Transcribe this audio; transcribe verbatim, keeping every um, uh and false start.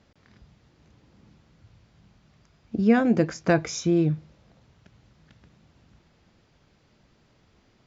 яндекс такси